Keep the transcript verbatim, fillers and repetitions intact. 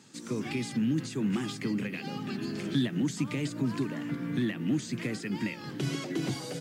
Que es mucho más que un regalo. La música es cultura. La música es empleo.